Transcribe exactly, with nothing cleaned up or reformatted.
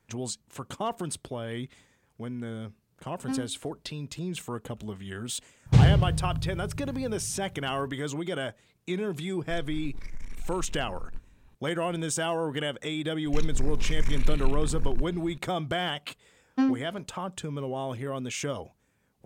For conference play, when the conference has fourteen teams for a couple of years, I have my top ten. That's going to be in the second hour because we got a interview-heavy first hour. Later on in this hour, we're going to have A E W Women's World Champion Thunder Rosa. But when we come back, we haven't talked to him in a while here on the show.